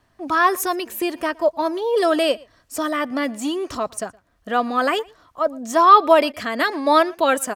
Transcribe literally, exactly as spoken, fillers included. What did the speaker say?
Balsamic सिरकाको अमिलोले सलादमा जिङ थप्छ र मलाई अझ बढी खान मन पर्छ।